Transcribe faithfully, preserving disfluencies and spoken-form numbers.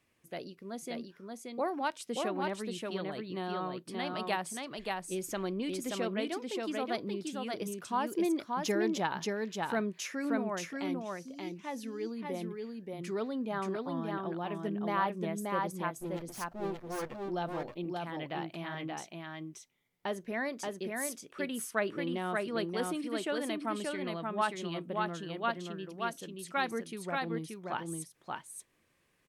that you can listen, that you can listen, or watch the show whenever you feel like. No, tonight my guest, tonight my guest is someone new to the show, but I don't think he's all that new to you. Is Cosmin Dzsurdzsa from True North, and has really been drilling down on a lot of the madness that is happening at the board level in Canada, and and. As a parent, as a parent, it's pretty it's frightening. Pretty now, frightening. If you like now, listening to the like show, then I promise you're going to love watching it. But in order to watch, you need to be a subscriber to Rebel News Plus.